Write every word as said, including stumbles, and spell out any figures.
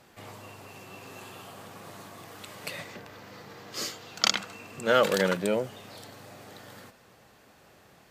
Okay. Now what we're going to do